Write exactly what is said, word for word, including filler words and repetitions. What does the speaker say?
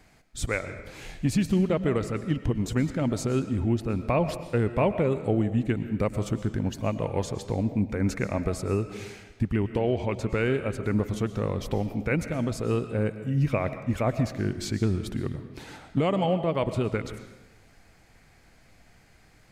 Sverige. I sidste uge der blev der sat ild på den svenske ambassade i hovedstaden Bagdad, og i weekenden der forsøgte demonstranter også at storme den danske ambassade. De blev dog holdt tilbage, altså dem, der forsøgte at storme den danske ambassade, af Irak, irakiske sikkerhedsstyrker. Lørdag morgen der rapporterede Dansk